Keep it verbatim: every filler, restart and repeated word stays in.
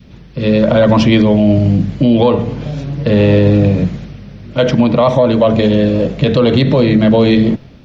eh, haya conseguido un, un gol. Eh, ha hecho un buen trabajo, al igual que, que todo el equipo, y me voy